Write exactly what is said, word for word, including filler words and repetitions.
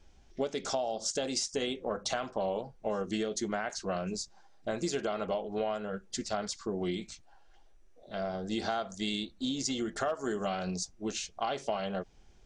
what they call steady state or tempo or V O two max runs, and these are done about one or two times per week. Uh, you have the easy recovery runs, which I find are